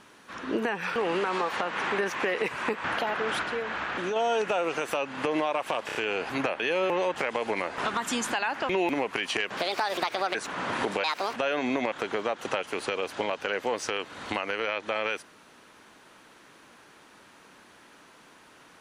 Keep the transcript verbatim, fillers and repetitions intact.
Da, nu, n-am aflat despre... Chiar nu știu. Da, da, ăsta, domnul Arafat, da, e o treabă bună. V-ați instalat-o? Nu, nu mă pricep. Eventual, dacă vorbesc cu băiatul. Dar eu nu, nu mă, că atâta știu să răspund la telefon, să manevrez, dar în rest.